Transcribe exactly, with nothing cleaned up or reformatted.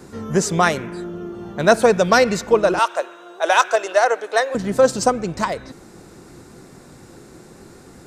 this mind. And that's why the mind is called al-aql. Al-aql in the Arabic language refers to something tight.